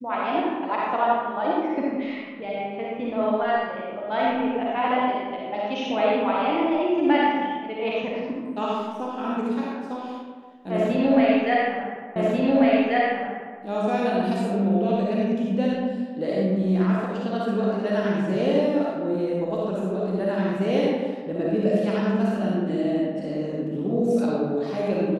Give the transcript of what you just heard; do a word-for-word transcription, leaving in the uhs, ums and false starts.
معينة، بالعكس طبعا الاونلاين. يعني تحسي ان هو ال- الاونلاين بيبقى فعلا ال- مالكيش مواعيد معينة، انت الملكة من الاخر. صح صح، عندك حق، صح. انا فدي فعلا مميزاتها فدي مميزاتها اه فعلا انا حاسه بالموضوع ده جامد جدا، لاني عارفه بشتغل في الوقت اللي انا عايزاه وببطل في الوقت اللي انا عايزاه. لما بيبقى في عندي مثلا آه، آه، ظروف او حاجه من